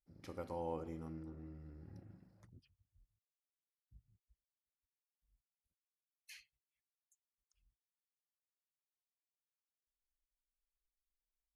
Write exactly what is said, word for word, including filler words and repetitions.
giocatori, non...